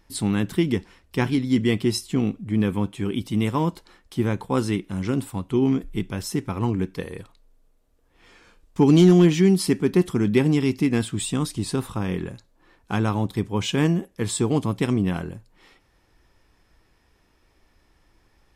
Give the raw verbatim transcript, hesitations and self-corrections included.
son intrigue, car il y est bien question d'une aventure itinérante qui va croiser un jeune fantôme et passer par l'Angleterre. Pour Ninon et June, c'est peut-être le dernier été d'insouciance qui s'offre à elles. À la rentrée prochaine, elles seront en terminale.